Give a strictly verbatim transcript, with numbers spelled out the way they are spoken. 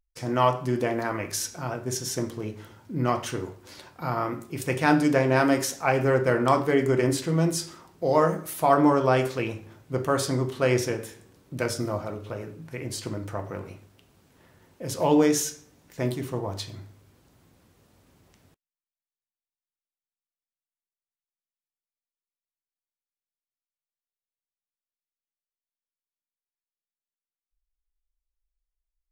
cannot do dynamics. Uh, this is simply not true. Um, if they can't do dynamics, either they're not very good instruments, or far more likely, the person who plays it doesn't know how to play the instrument properly. As always, thank you for watching.